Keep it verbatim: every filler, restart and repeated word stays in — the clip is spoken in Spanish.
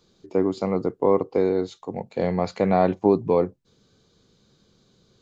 ¿Te gustan los deportes? Como que más que nada el fútbol.